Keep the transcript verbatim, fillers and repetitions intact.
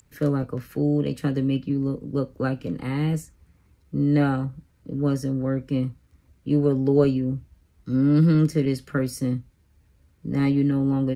feel like a fool. They tried to make you look, look like an ass. No, it wasn't working. You were loyal mm-hmm, to this person. Now you're no longer